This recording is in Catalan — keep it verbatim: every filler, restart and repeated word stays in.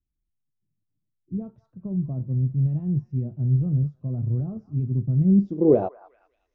Llocs que comporten itinerància en zones escolars rurals i agrupaments rurals.